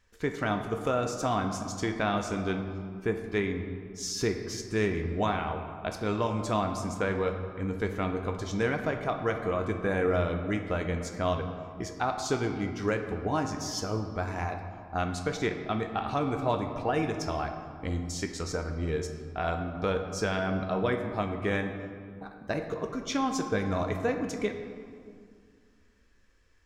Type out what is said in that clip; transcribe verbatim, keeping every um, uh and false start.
Fifth round for the first time since two thousand fifteen sixteen. Wow, that's been a long time since they were in the fifth round of the competition. Their F A Cup record, I did their uh, replay against Cardiff, is absolutely dreadful. Why is it so bad? Um, especially, at, I mean, at home they've hardly played a tie in six or seven years, um, but um, away from home again, they've got a good chance if they not. If they were to get